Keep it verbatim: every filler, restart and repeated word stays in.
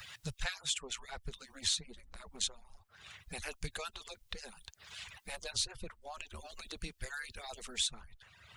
The past was rapidly receding, that was all. It had begun to look dead, and as if it wanted only to be buried out of her sight.